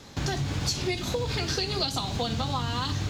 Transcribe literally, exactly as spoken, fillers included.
แต่ชีวิตคู่มันขึ้นอยู่กับสองคนปะวะ